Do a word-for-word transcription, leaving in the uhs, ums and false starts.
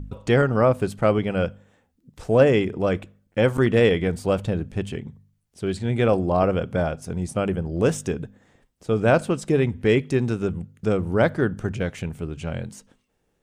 Darren Ruff is probably going to play like every day against left-handed pitching. So he's going to get a lot of at-bats, and he's not even listed. So that's what's getting baked into the, the record projection for the Giants.